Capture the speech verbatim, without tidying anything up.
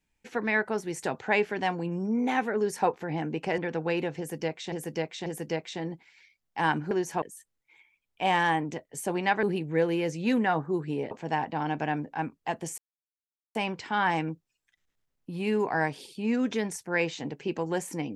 for miracles. We still pray for them. We never lose hope for him because under the weight of his addiction, his addiction, his addiction, um, who lose hope. And so we never know who he really is. You know who he is for that, Donna, but I'm, I'm at the same time, you are a huge inspiration to people listening